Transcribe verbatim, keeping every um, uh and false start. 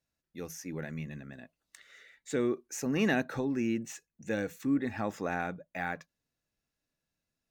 You'll see what I mean in a minute. So Selena co-leads the Food and Health Lab at